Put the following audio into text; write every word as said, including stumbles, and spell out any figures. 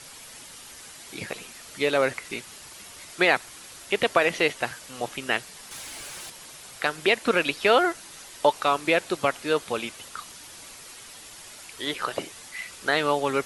Híjole, yo la verdad es que sí. Mira, ¿qué te parece esta como final? ¿Cambiar tu religión o cambiar tu partido político? Híjole, nadie me va a volver